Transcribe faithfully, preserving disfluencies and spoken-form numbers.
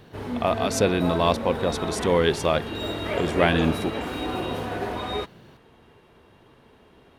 I, I said it in the last podcast, but the story, it's like it was raining in football.